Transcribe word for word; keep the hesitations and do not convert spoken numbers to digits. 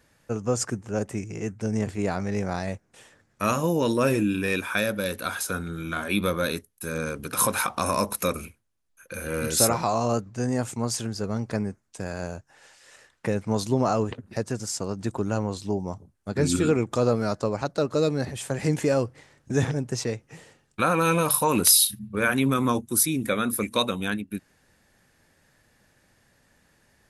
الباسكت دلوقتي ايه الدنيا فيه عامل ايه معاه؟ اهو والله ال- الحياة بقت احسن، اللعيبة بقت آه، بتاخد حقها اكتر. آه، بصراحة صل اه الدنيا في مصر من زمان كانت آه، كانت مظلومة قوي. حتة الصالات دي كلها مظلومة، ما كانش في غير القدم يعتبر، حتى القدم مش فالحين فيه قوي زي ما انت شايف. لا لا لا خالص، يعني ما موقوسين كمان في القدم يعني بت-